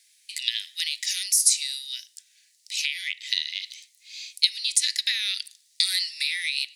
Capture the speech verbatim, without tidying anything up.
uh, when it comes to parenthood. And when you talk about unmarried